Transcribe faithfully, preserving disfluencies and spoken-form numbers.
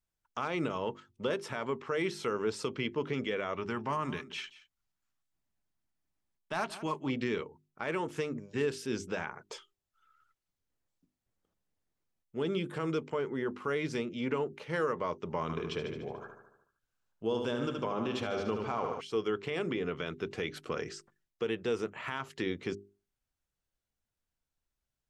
I know. Let's have a praise service so people can get out of their bondage. That's what we do. I don't think this is that. When you come to the point where you're praising, you don't care about the bondage anymore. Well, then the bondage has no power. So there can be an event that takes place, but it doesn't have to, because